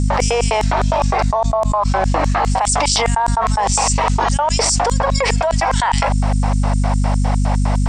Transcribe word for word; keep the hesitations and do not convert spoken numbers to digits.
faz pijamas. Então isso tudo me ajudou demais.